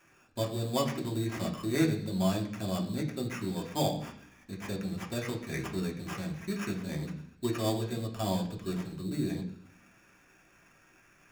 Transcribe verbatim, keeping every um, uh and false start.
But when once the beliefs are created, the mind cannot make them true or false, except in a special case where they concern future things which are within the power of the person believing,